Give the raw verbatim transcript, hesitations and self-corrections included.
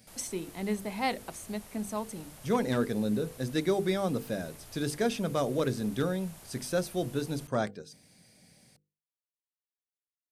and is the head of Smith Consulting. Join Eric and Linda as they go beyond the fads to discussion about what is enduring, successful business practice.